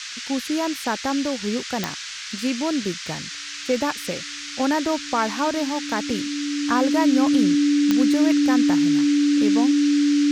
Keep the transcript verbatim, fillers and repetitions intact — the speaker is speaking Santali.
ᱠᱩᱥᱤᱭᱟᱱ ᱥᱟᱛᱟᱢ ᱫᱚ ᱦᱩᱭᱩᱜ ᱠᱟᱱᱟ ᱡᱤᱵᱚᱱ ᱵᱤᱜᱽᱜᱟᱱ, ᱪᱮᱫᱟᱜ ᱥᱮ ᱚᱱᱟ ᱫᱚ ᱯᱟᱲᱦᱟᱣ ᱨᱮᱦᱚᱸ ᱠᱟᱴᱤᱪ ᱟᱞᱜᱟ ᱧᱚᱜ ᱤᱧ ᱵᱩᱡᱷᱟᱹᱣ ᱮᱫ ᱠᱟᱱ ᱛᱟᱦᱮᱱᱟ ᱮᱵᱚᱝ